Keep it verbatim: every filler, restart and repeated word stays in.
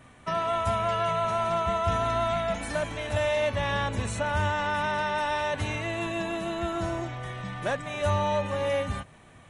Let me lay down beside you. Let me always